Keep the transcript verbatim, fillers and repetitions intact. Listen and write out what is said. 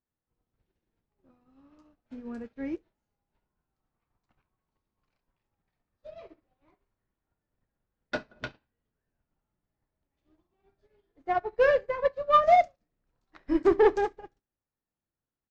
Oh, you want a treat? Is that what good? Is that what you wanted?